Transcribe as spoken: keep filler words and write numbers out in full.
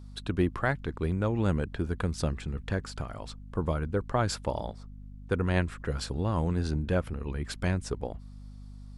to be practically no limit to the consumption of textiles, provided their price falls. The demand for dress alone is indefinitely expansible.